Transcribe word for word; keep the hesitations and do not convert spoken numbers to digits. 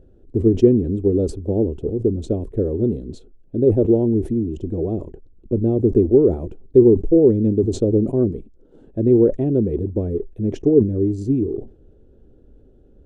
The Virginians were less volatile than the South Carolinians, and they had long refused to go out. But now that they were out, they were pouring into the Southern army, and they were animated by an extraordinary zeal.